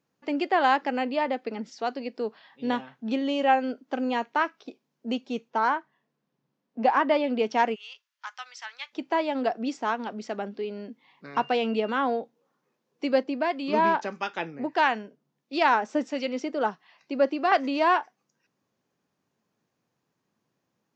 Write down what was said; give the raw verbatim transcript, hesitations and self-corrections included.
Ngeliatin kita lah, karena dia ada pengen sesuatu gitu. Nah, Iya. giliran ternyata ki di kita, nggak ada yang dia cari, atau misalnya kita yang nggak bisa, nggak bisa bantuin Nah, apa yang dia mau, tiba-tiba lu dia dicampakan ya? bukan, iya se sejenis itulah. Tiba-tiba dia